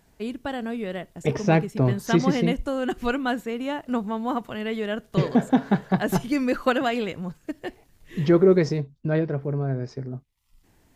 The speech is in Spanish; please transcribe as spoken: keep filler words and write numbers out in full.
Ir para no llorar. Así Exacto. como que si pensamos sí, sí, en sí. esto de una forma seria, nos vamos a poner a llorar todos. Así que mejor bailemos. Yo creo que sí, no hay otra forma de decirlo.